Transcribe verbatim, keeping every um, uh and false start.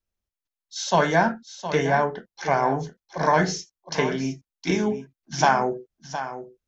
Soia, deuawd, prawf, roes, teulu, duw, ddaw, ddaw.